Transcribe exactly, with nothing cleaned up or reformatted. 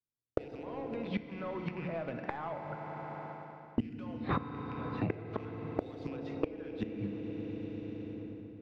As long as you know you have an hour, you don't put as much effort or as much energy